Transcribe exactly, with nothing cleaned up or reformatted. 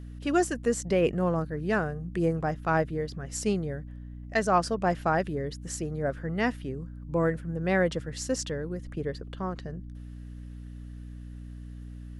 He was at this date no longer young, being by five years my senior, as also by five years the senior of her nephew, born from the marriage of her sister with Peters of Taunton.